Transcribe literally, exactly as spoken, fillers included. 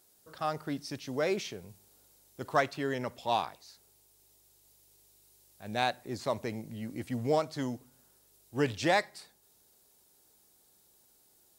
concrete situation, the criterion applies. And that is something you, if you want to reject